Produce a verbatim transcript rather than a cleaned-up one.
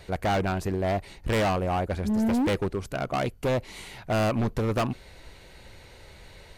käydään silleen reaaliaikaisesti sitä spekutusta ja kaikkea, uh, mutta tota